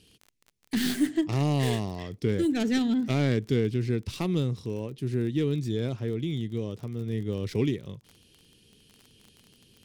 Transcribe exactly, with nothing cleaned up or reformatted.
啊，对，这么搞笑吗？哎，对，就是他们和就是叶文洁还有另一个他们那个首领，